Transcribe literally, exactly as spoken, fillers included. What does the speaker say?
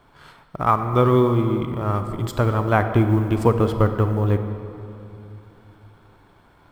అందరూ ఈ ఇన్స్టాగ్రామ్లో యాక్టివ్గా ఉండి ఫొటోస్ పెట్టడము లైక్